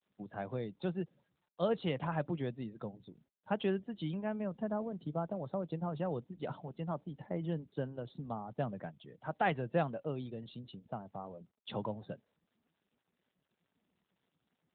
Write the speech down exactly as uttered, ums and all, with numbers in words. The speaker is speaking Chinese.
福才会就是，而且他还不觉得自己是公主，他觉得自己应该没有太大问题吧？但我稍微检讨一下我自己啊，我检讨自己太认真了是吗？这样的感觉，他带着这样的恶意跟心情上来发文求公审。